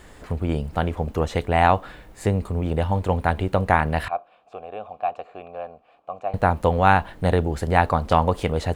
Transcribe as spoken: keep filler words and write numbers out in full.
คุณผู้หญิงตอนนี้ผมตรวจเช็คแล้วซึ่งคุณผู้หญิงได้ห้องตรงตามที่ต้องการนะครับส่วนในเรื่องของการจะคืนเงินต้องแจ้งตามตรงว่าในระบุสัญญาก่อนจองก็เขียนไว้ชัด